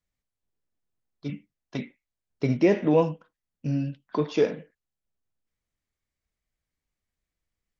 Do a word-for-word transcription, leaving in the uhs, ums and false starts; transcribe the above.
tình, tình, tình tiết đúng không? Ừ, câu chuyện.